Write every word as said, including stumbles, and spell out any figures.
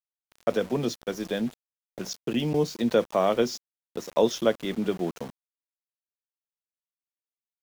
hat der Bundespräsident als primus inter pares das ausschlaggebende Votum.